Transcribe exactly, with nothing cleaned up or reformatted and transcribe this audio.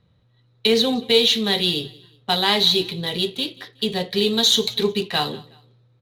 És un peix marí, pelàgic-nerític i de clima subtropical.